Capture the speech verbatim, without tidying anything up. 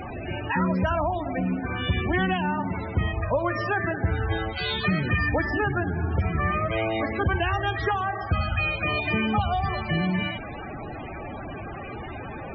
Al's got a hold of me. Weird Al. Oh, we're slipping. We're slipping. We're slipping down them charts. Uh-oh.